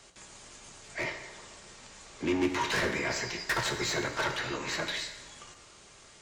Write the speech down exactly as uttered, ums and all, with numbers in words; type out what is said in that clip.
მინი ფურთხები ასეთი კაცობისა და ქართველობისათვის.